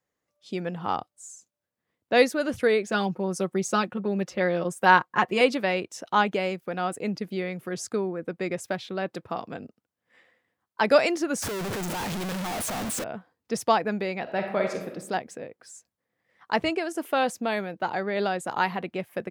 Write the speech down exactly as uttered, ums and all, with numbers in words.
human hearts. Those were the three examples of recyclable materials that, at the age of eight, I gave when I was interviewing for a school with a bigger special ed department. I got into the school because of that human hearts answer, despite them being at their quota for dyslexics. I think it was the first moment that I realised that I had a gift for the